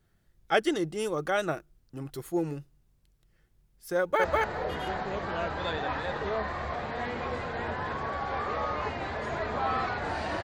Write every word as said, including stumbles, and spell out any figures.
agye ne din wɔ Ghana nnwomtofoɔ mu. Sɛ ba